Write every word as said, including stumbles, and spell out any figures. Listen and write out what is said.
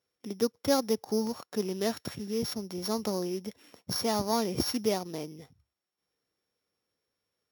Le docteur découvre que les meurtriers sont des androïdes servant les Cybermen.